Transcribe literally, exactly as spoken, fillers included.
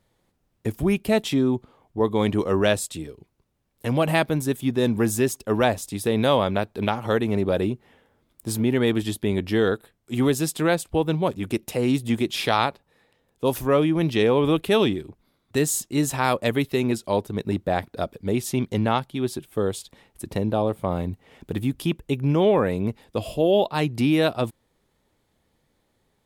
If we catch you, we're going to arrest you. And what happens if you then resist arrest? You say, no, I'm not I'm not hurting anybody. This meter maid was just being a jerk. You resist arrest, well, then what? You get tased, you get shot. They'll throw you in jail or they'll kill you. This is how everything is ultimately backed up. It may seem innocuous at first. It's a ten dollars fine. But if you keep ignoring the whole idea of